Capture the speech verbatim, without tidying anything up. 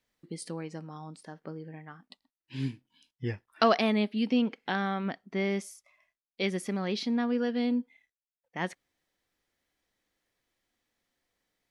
stories of my own stuff, believe it or not. Yeah. Oh, and if you think um this is a simulation that we live in, that's